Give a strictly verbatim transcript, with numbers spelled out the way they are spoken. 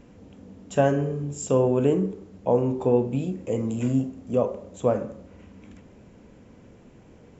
Chan Sow Lin Ong Koh Bee and Lee Yock Suan